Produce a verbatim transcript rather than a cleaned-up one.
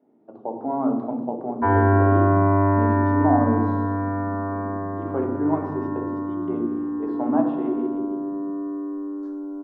À trois points, trente-trois points qu'il a gagné. Mais effectivement, euh, il faut aller plus loin que ces statistiques et, et son match est,